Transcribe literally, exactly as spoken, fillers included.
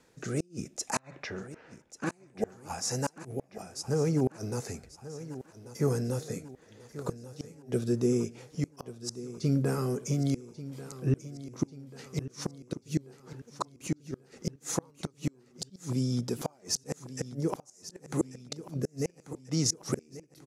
Great actor. I was, and I was. No, you are nothing. You are nothing. At the end of the day, you are sitting down in you, in front of you, computer, in front of you, T V device, and you are celebrating the name of these great